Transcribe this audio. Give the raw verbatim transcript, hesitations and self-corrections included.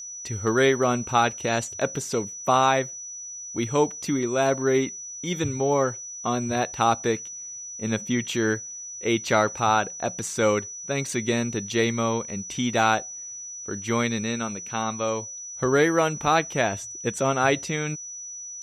to Hooray Run Podcast, episode five. We hope to elaborate even more on that topic in a future H R Pod episode. Thanks again to J M O and T-Dot for joining in on the convo. Hooray Run Podcast. It's on iTunes.